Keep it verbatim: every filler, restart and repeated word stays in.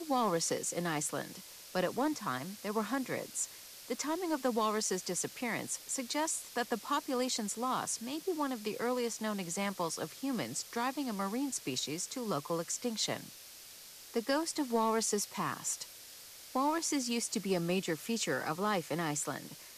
walruses in Iceland, but at one time there were hundreds. The timing of the walrus's disappearance suggests that the population's loss may be one of the earliest known examples of humans driving a marine species to local extinction. The ghost of walruses past. Walruses used to be a major feature of life in Iceland.